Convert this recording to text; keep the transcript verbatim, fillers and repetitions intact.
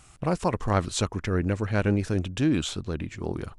But I thought a private secretary never had anything to do, said Lady Julia.